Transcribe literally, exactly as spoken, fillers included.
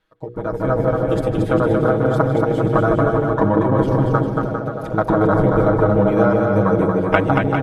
Cooperación institucional para como lo más la cooperación de la Comunidad de Madrid.